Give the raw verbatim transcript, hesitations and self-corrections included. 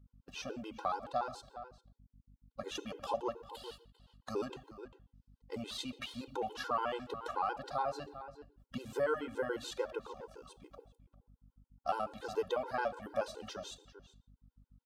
It shouldn't be privatized. Like it should be a public good. And you see people trying to privatize it, be very, very skeptical of those people. Uh, because they don't have your best interest